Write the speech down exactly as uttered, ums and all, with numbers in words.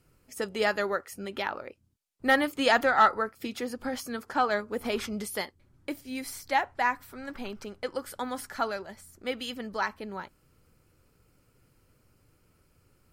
of the other works in the gallery. None of the other artwork features a person of color with Haitian descent. If you step back from the painting, it looks almost colorless, maybe even black and white.